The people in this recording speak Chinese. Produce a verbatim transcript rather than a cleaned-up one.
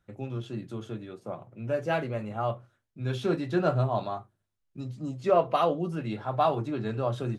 工作室里做设计就算了，你在家里面你还要你的设计真的很好吗？你你就要把我屋子里还把我这个人都要设计